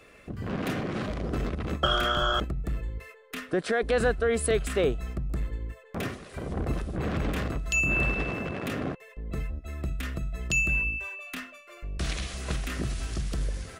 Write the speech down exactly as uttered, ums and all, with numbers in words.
The trick is a three sixty.